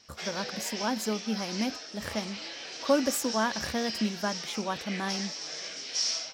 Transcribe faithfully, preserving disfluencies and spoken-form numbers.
ורק בשורה זו היא האמת, לכן כל בשורה אחרת מלבד בשורת המים